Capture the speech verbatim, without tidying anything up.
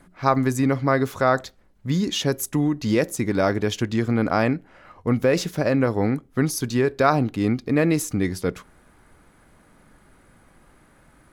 haben wir sie nochmal gefragt, wie schätzt du die jetzige Lage der Studierenden ein und welche Veränderungen wünschst du dir dahingehend in der nächsten Legislatur?